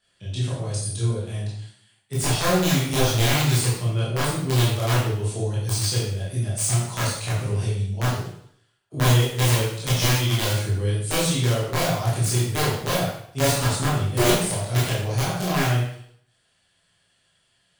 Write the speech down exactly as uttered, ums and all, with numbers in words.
you know, different ways to do it. And it's a whole new engineering discipline that wasn't really available before, as you said, in that, in that sunk cost capital heavy model, where there's a, a journey to go through where first you go, wow, I can see the bill, wow, the cost money. And then it's like, okay, well, how can I